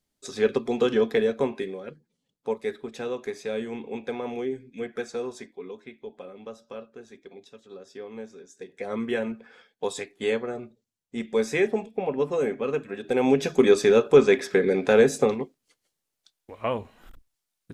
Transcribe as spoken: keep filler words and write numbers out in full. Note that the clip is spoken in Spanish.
hasta cierto punto yo quería continuar, porque he escuchado que sí hay un, un tema muy, muy pesado psicológico para ambas partes y que muchas relaciones este, cambian o se quiebran. Y pues sí, es un poco morboso de mi parte, pero yo tenía mucha curiosidad pues de experimentar esto, ¿no? Wow.